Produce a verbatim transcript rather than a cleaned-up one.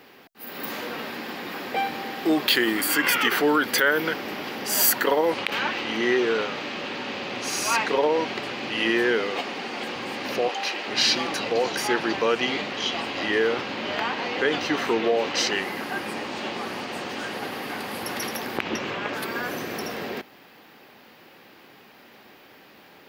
Okay, sixty-four ten, Scrap, yeah, Scrap, yeah, fucking shit box everybody, yeah, thank you for watching.